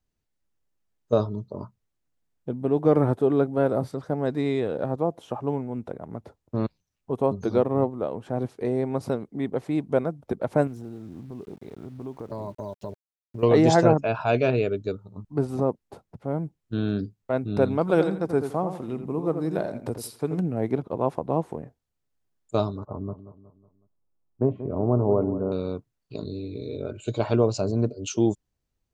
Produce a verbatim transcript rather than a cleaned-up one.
فاهمك اه. البلوجر هتقول لك بقى اصل الخامة دي، هتقعد تشرح لهم المنتج عامة، مم. وتقعد بالظبط. تجرب، لا مش عارف ايه، مثلا بيبقى في بنات بتبقى فانز للبلو- للبلوجر دي. اه اه طبعا. البلوجر دي اي حاجة هت- اشترت اي حاجة هي بتجيبها. بالظبط، فاهم. امم. فانت امم. المبلغ اللي انت تدفعه في البلوجر دي، لا انت تستفاد منه، هيجيلك اضعاف اضعافه يعني. فاهمك عامة. ماشي عموما، هو ال يعني الفكرة حلوة، بس عايزين نبقى نشوف